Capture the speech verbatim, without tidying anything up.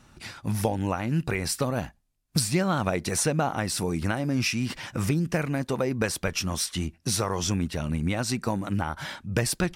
V online priestore vzdelávajte seba aj svojich najmenších v internetovej bezpečnosti zrozumiteľným jazykom na bezpečnosti